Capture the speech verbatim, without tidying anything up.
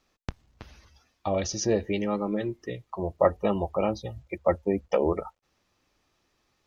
A veces se define vagamente como parte democracia y parte dictadura.